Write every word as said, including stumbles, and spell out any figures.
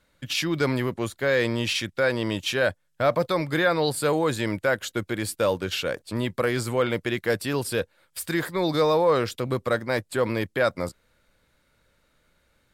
чудом не выпуская ни щита, ни меча, а потом грянулся озимь так, что перестал дышать, непроизвольно перекатился, встряхнул головой, чтобы прогнать темные пятна.